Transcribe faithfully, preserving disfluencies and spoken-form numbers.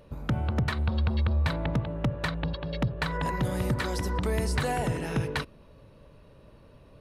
I know you crossed the bridge that I